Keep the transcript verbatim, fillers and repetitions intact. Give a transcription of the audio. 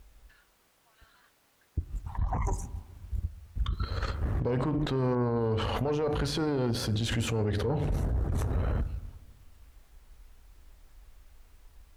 Bah écoute, euh, moi j'ai apprécié cette discussion avec toi.